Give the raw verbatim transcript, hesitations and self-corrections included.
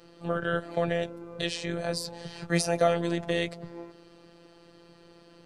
murder hornet issue has recently gotten really big.